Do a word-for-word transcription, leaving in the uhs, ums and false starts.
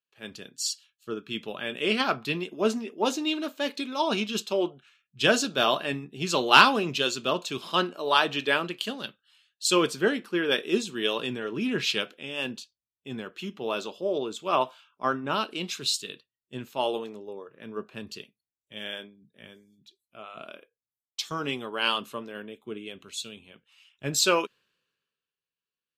repentance for the people. And Ahab didn't wasn't wasn't even affected at all. He just told Jezebel, and he's allowing Jezebel to hunt Elijah down to kill him. So it's very clear that Israel, in their leadership and in their people as a whole as well, are not interested in following the Lord and repenting and and uh, turning around from their iniquity and pursuing him. And so